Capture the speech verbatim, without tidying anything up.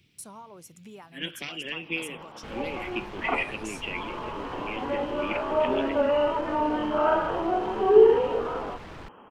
haluaisit vielä, niin nyt laittaisin